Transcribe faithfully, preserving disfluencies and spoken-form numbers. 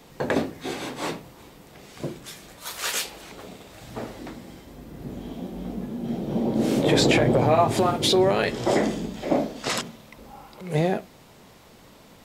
Just check the half flaps all right. Yeah.